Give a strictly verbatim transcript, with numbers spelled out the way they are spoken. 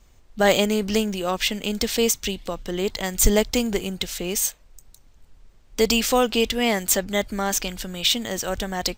by enabling the option Interface Pre-Populate and selecting the interface. The default gateway and subnet mask information is automatic